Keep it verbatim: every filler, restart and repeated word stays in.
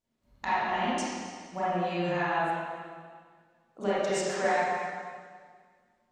at night when you have like just crack